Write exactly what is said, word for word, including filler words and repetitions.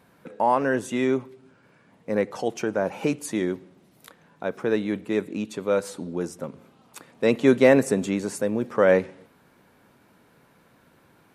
honors you in a culture that hates you, I pray that you would give each of us wisdom. Thank you again. It's in Jesus' name we pray.